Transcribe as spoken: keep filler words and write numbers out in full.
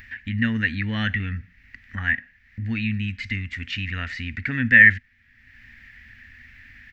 you know that you are doing like what you need to do to achieve your life. So you're becoming better.